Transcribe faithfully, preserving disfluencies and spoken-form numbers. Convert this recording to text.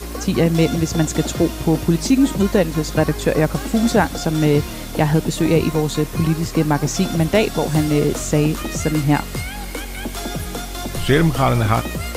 ti af mænd, hvis man skal tro på Politikens uddannelsesredaktør Jakob Fuglsang, som øh, jeg havde besøg af i vores politiske magasin Mandat, hvor han øh, sagde sådan her. Socialdemokraterne har